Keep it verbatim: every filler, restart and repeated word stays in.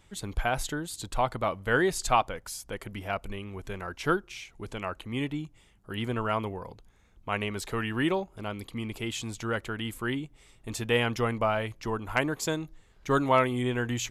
and pastors to talk about various topics that could be happening within our church, within our community, or even around the world. My name is Cody Riedel, and I'm the Communications Director at eFree, and today I'm joined by Jordan Heinrichsen. Jordan, why don't you introduce